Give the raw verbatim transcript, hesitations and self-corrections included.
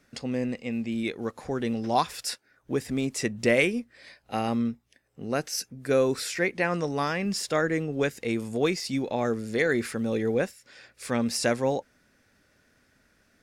Gentlemen in the recording loft with me today. Um, let's go straight down the line, starting with a voice you are very familiar with from several